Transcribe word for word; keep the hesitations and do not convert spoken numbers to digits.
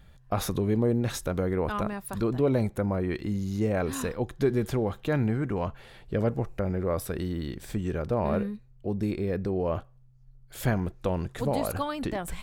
Alltså då vill man ju nästan börja gråta. Ja, då, då längtar man ju ihjäl sig. Och det, det tråkiga nu då, jag har varit borta nu då alltså i fyra dagar. Mm. Och det är då femton kvar. Och du ska inte typ. ens